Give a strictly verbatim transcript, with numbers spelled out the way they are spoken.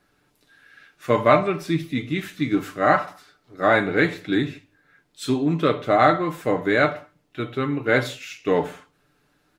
Verwandelt sich die giftige Fracht rein rechtlich zu unter Tage verwertetem Reststoff,